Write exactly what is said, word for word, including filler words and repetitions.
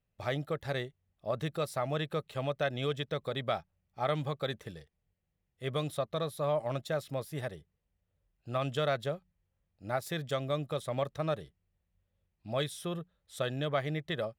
ଭାଇଙ୍କଠାରେ ଅଧିକ ସାମରିକ କ୍ଷମତା ନିୟୋଜିତ କରିବା ଆରମ୍ଭ କରିଥିଲେ ଏବଂ ସତରଶହ ଅଣଚାଶ ମସିହାରେ ନଞ୍ଜରାଜ, ନାସିର୍ ଜଙ୍ଗ୍‌ଙ୍କ ସମର୍ଥନରେ ମୈଶୂର ସୈନ୍ୟବାହିନୀଟିର